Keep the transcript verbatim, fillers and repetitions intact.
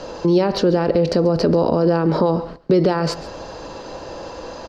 نیت رو در ارتباط با آدم‌ها به دست